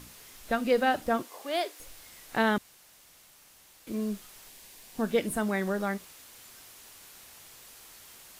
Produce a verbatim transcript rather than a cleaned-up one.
Don't give up. Don't quit. Um, we're getting somewhere and we're learning.